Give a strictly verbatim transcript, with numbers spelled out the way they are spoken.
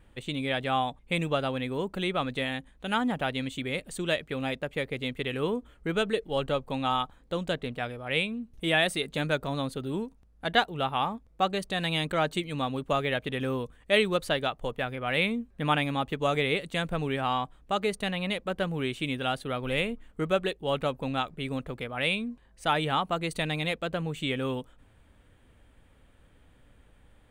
ရှိနေကြတာကြောင့်ဟိန္ဒူဘာသာဝင်တွေကိုကလေးပါမကျန်တနာညာထားခြင်းမရှိဘဲအစုလိုက်အပြုံလိုက်တပ်ဖြတ်ခဲ့ခြင်းဖြစ်တယ်လို့ Republic World dot com ကသုံးသပ်တင်ပြခဲ့ပါတယ်။ A I S ရဲ့အကြမ်းဖက်ခေါင်းဆောင်ဆိုသူအတ္တအူလာဟာပါကစ္စတန်နိုင်ငံကရာချိမြို့မှာမွေးဖွားခဲ့တာဖြစ်တယ်လို့အဲဒီ website ကဖော်ပြခဲ့ပါတယ်။မြန်မာနိုင်ငံမှာဖြစ်ပွားခဲ့တဲ့အကြမ်းဖက်မှုတွေဟာပါကစ္စတန်နိုင်ငံနဲ့ပတ်သက်မှုတွေရှိနေသလားဆိုတာကိုလည်း Republic World dot com ကပြီးခွန်းထုတ်ခဲ့ပါတယ်။စာအီဟာပါကစ္စတန်နိုင်ငံနဲ့ပတ်သက်မှုရှိရလို့